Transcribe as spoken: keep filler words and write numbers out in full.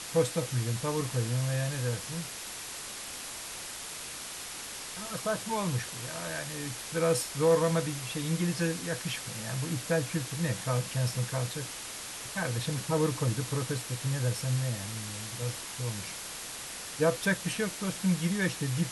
Tostak mı yiyorsun, tavır koyuyorsun veya ne dersin? Ama saçma olmuş bu ya. Yani biraz zorlama bir şey. İngilizce yakışmıyor. Yani bu iptal kültürü ne? Cal- Cancel culture. Kardeşim tavır koydu. Protesto etti. Ne dersen ne yani. Biraz şey olmuş. Yapacak bir şey yok dostum. Giriyor işte.